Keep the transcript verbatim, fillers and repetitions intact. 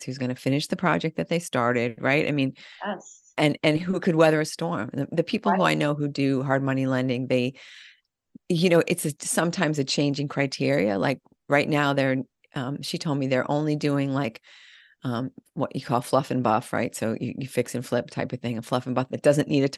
who's going to finish the project that they started, right? I mean, yes. and and who could weather a storm. The, the people right. who I know who do hard money lending, they, you know, it's a, sometimes a changing criteria. Like right now, they're, um, she told me they're only doing like um, what you call fluff and buff, right? So you, you fix and flip type of thing, a fluff and buff that doesn't need a